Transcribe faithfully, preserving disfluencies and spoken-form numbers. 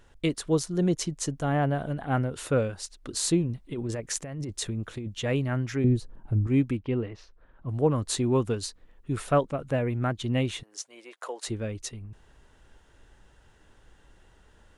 It was limited to Diana and Anne at first, but soon it was extended to include Jane Andrews and Ruby Gillis, and one or two others who felt that their imaginations needed cultivating.